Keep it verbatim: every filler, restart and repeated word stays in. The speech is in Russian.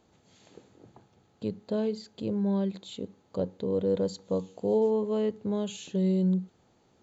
китайский мальчик который распаковывает машинки